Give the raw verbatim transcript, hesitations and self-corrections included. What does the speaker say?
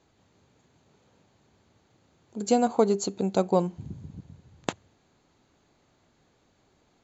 где находится пентагон